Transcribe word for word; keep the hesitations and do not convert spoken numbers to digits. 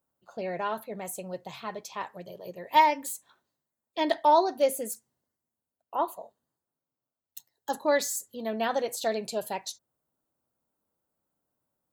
clear it off, you're messing with the habitat where they lay their eggs. And all of this is awful. Of course, you know, now that it's starting to affect